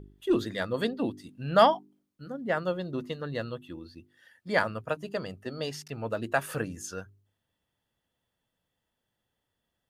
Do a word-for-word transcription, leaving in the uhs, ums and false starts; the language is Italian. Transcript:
Chiusi, li hanno venduti. No, non li hanno venduti e non li hanno chiusi. Li hanno praticamente messi in modalità freeze.